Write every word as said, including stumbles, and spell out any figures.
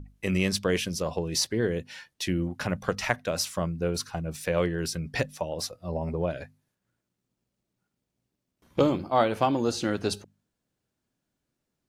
in the inspirations of the Holy Spirit to kind of protect us from those kind of failures and pitfalls along the way. Boom. All right. If I'm a listener at this point,